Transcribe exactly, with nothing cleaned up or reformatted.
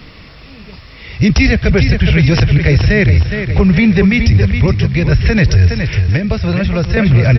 Interior Cabinet Secretary Joseph Nkaissery convened the meeting that brought together senators, members of the National Assembly and